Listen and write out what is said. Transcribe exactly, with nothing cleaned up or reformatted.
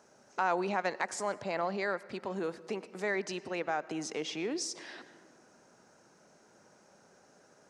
Uh, we have an excellent panel here of people who think very deeply about these issues.